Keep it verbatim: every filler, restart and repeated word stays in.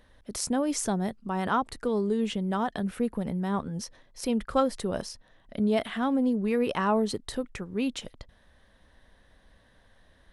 Its snowy summit, by an optical illusion not unfrequent in mountains, seemed close to us, and yet how many weary hours it took to reach it!